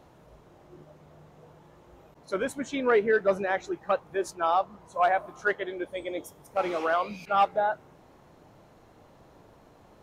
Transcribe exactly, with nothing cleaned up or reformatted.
So this machine right here doesn't actually cut this knob, so I have to trick it into thinking it's, it's cutting around knob that.